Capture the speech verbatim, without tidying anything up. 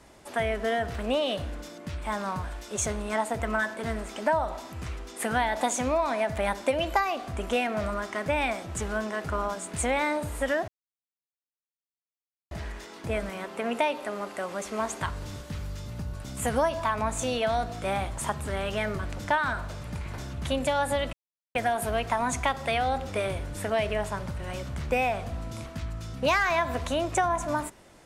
というグループにあの一緒にやらせてもらってるんですけど、すごい私もやっぱやってみたいってゲームの中で自分がこう出演するっていうのをやってみたいと思って応募しました。すごい楽しいよって撮影現場とか緊張はするけどすごい楽しかったよってすごいりょうさんとかが言ってて、いやーやっぱ緊張はします。